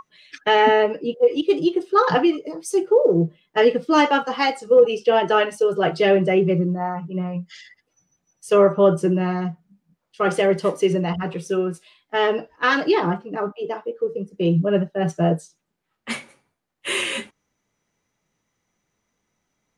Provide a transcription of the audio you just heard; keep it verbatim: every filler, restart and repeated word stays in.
Um, you could you could you could fly. I mean, it was so cool. Uh, you could fly above the heads of all these giant dinosaurs like Joe and David and their, you know, sauropods and their triceratopses and their hadrosaurs. Um, and yeah, I think that would be that'd be a cool thing to be one of the first birds.